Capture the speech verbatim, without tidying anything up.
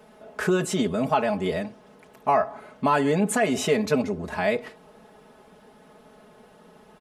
科技文化亮点。二，马云再现政治舞台。